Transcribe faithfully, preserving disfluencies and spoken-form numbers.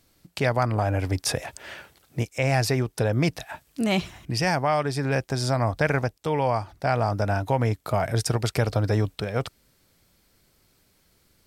kaikkia one-liner-vitsejä, niin eihän se juttele mitään. Niin. Niin sehän vaan oli silleen, että se sanoo, tervetuloa, täällä on tänään komiikkaa, ja sitten se rupesi kertoa niitä juttuja, jotka